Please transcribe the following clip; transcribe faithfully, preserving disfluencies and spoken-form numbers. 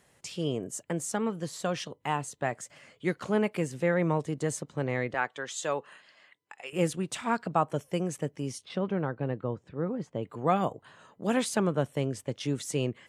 teens and some of the social aspects. Your clinic is very multidisciplinary, doctor. So as we talk about the things that these children are going to go through as they grow, what are some of the things that you've seen